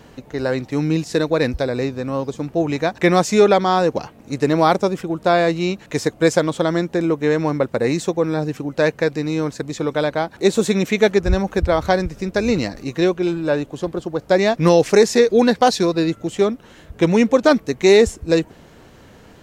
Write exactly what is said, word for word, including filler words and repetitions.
que la veintiún mil cuarenta, la ley de nueva educación pública, que no ha sido la más adecuada. Y tenemos hartas dificultades allí que se expresan no solamente en lo que vemos en Valparaíso con las dificultades que ha tenido el servicio local acá. Eso significa que tenemos que trabajar en distintas líneas y creo que la discusión presupuestaria nos ofrece un espacio de discusión que es muy importante, que es la discusión